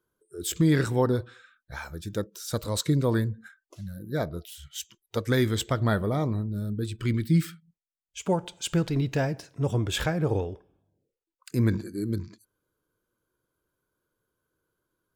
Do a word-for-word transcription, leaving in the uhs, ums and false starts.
smerig worden. Ja, weet je, dat zat er als kind al in. En uh, ja, dat, dat leven sprak mij wel aan. Een, een beetje primitief. Sport speelt in die tijd nog een bescheiden rol. In mijn, in mijn